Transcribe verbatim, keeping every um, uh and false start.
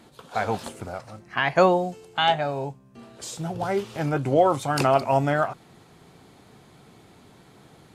High hopes for that one. Hi ho, hi ho. Snow White and the dwarves are not on there.